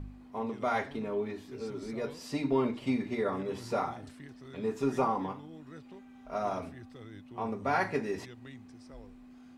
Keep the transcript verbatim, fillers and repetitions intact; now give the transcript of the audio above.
on the back, you know, we, uh, we got the C one Q here on this side, and it's a Zama. Um, on the back of this,